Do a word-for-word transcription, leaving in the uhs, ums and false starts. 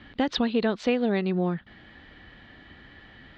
That's why he don't sail her anymore.